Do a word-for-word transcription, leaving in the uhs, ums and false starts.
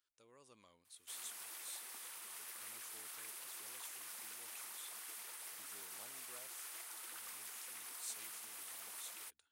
There were other moments of suspense for the pianoforte as well as for the two watchers, who drew a long breath when the infant safely was on the skid.